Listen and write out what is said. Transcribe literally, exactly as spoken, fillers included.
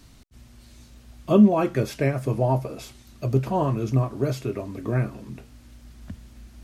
Unlike a staff of office, a baton is not rested on the ground.